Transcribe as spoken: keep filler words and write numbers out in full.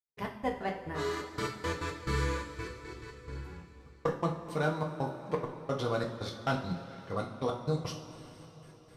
Cut the Patna. Farem el giovanet d'Espanya, que van clar